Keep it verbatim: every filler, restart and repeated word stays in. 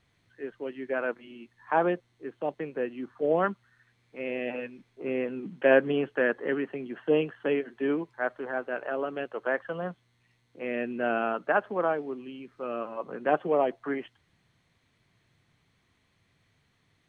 is what you got to be. Habit is something that you form, and and that means that everything you think, say, or do have to have that element of excellence. And uh, that's what I would leave, uh, and that's what I preached